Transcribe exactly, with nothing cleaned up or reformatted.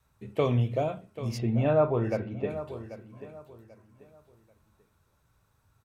Arquitectónica diseñada por el arquitecto.